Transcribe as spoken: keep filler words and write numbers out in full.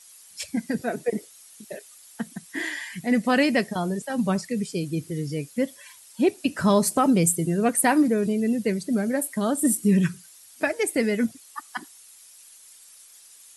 Ben böyle düşünüyorum. Hani, parayı da kaldırsan başka bir şey getirecektir. Hep bir kaostan besleniyoruz. Bak sen bile örneğinde ne demiştin? Ben biraz kaos istiyorum. Ben de severim.